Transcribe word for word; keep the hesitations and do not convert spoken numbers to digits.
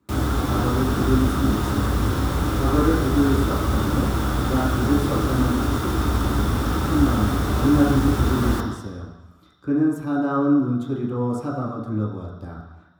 그는 사나운 눈초리로 사방을 둘러보았다.